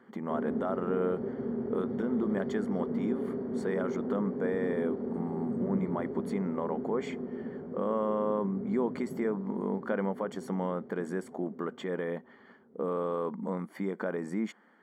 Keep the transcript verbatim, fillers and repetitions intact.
continuare, dar dându-mi acest motiv să-i ajutăm pe unii mai puțin norocoși, e o chestie care mă face să mă trezesc cu plăcere în fiecare zi.